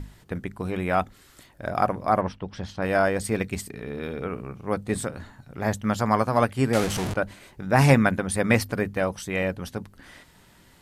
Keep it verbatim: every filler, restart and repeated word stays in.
sitten pikkuhiljaa arvostuksessa ja, ja sielläkin ruvettiin lähestymään samalla tavalla kirjallisuutta, vähemmän tämmöisiä mestariteoksia ja tämmöistä